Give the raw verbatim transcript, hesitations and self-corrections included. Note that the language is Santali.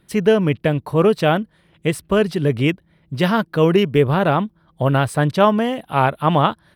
ᱥᱟᱫᱟᱥᱤᱫᱟᱹ ᱢᱤᱫᱴᱟᱝ ᱠᱷᱚᱨᱚᱪ ᱟᱱ ᱥᱯᱟᱨᱡ ᱞᱟᱹᱜᱤᱫ ᱡᱟᱦᱟᱸ ᱠᱟᱹᱣᱰᱤ ᱵᱮᱵᱷᱟᱨᱟᱢ ᱚᱱᱟ ᱥᱟᱧᱪᱟᱣ ᱢᱮ ᱟᱨ ᱟᱢᱟᱜ